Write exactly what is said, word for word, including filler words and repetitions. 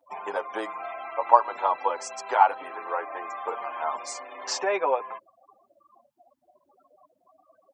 in a big apartment complex, it's gotta be the right thing to put in a house. Stego,